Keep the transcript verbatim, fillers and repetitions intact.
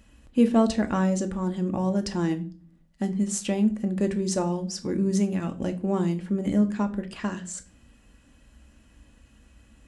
He felt her eyes upon him all the time, and his strength and good resolves were oozing out like wine from an ill-coppered cask.